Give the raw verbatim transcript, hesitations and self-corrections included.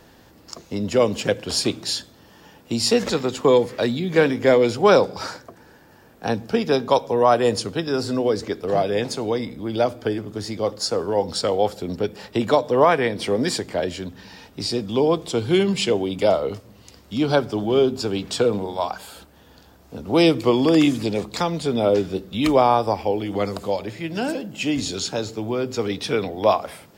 in John chapter six, he said to the twelve, "Are you going to go as well?" And Peter got the right answer. Peter doesn't always get the right answer. We we love Peter because he got so wrong so often, but he got the right answer on this occasion. He said, "Lord, to whom shall we go? You have the words of eternal life. And we have believed and have come to know that you are the Holy One of God." If you know Jesus has the words of eternal life,